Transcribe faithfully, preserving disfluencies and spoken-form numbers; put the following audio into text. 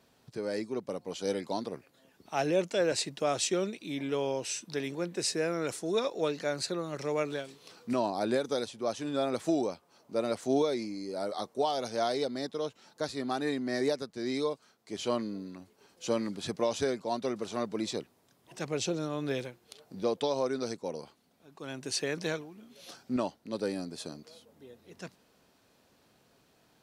este vehículo para proceder al control. ¿Alerta de la situación y los delincuentes se dan a la fuga o alcanzaron a robarle algo? No, alerta de la situación y dan a la fuga. Dan a la fuga y a, a cuadras de ahí, a metros, casi de manera inmediata te digo que son, son se procede el control del personal policial. ¿Estas personas de dónde eran? Do, todos oriundos de Córdoba. ¿Con antecedentes algunos? No, no tenían antecedentes. Bien. ¿Estas